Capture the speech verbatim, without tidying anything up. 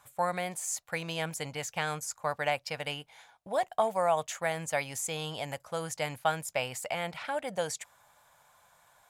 performance, premiums and discounts, corporate activity. What overall trends are you seeing in the closed-end fund space, and how did those